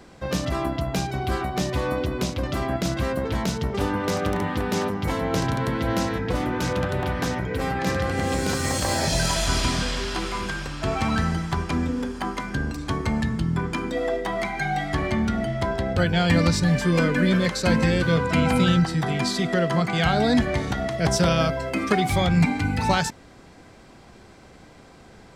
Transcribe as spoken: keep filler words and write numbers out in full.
Right now you're listening to a remix I did of the theme to The Secret of Monkey Island. That's a pretty fun classic.